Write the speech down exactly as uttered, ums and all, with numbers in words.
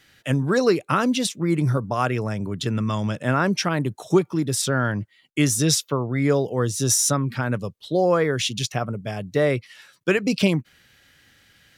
And really, I'm just reading her body language in the moment, and I'm trying to quickly discern, is this for real, or is this some kind of a ploy, or is she just having a bad day? But it became